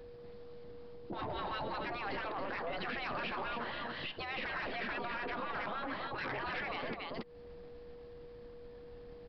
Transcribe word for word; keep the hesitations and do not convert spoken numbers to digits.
我我我我跟你有相同的感觉，就是有的时候因为刷手机刷多了之后，然后晚上的睡眠。